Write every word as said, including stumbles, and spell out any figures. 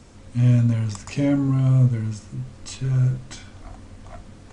And there's the camera, there's the jet.